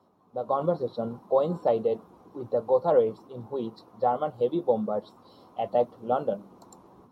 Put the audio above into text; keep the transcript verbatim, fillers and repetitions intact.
The conversation coincided with the Gotha raids in which German heavy bombers attacked London.